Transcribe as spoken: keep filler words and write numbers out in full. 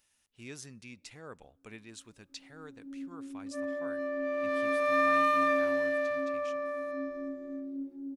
He is indeed terrible, but it is with a terror that purifies the heart and keeps the life in the hour of temptation.